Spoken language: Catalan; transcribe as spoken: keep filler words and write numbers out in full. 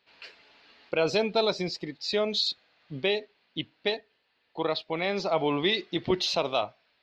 Presenta les inscripcions B i P corresponents a Bolvir i Puigcerdà.